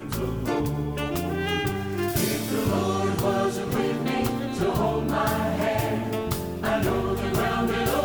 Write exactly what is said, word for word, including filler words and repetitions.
The Lord, if the Lord wasn't with me to hold my hand, I know the ground below